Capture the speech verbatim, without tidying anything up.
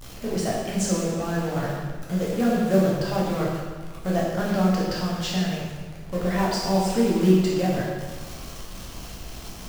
It was that insular Bywater, and that young villain Todd York, or that undaunted Tom Channing, or perhaps all three leagued together.